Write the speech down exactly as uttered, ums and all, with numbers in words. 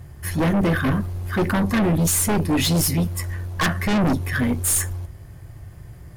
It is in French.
Fiandera fréquenta le lycée de jésuites à Königgrätz.